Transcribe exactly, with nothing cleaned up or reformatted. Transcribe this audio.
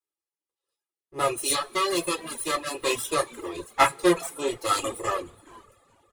Mae'n ddiogel ei ddefnyddio mewn beichiogrwydd ac wrth fwydo ar y fron.